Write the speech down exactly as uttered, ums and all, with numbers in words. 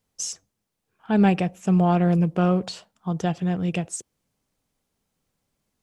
I might get some water in the boat. I'll definitely get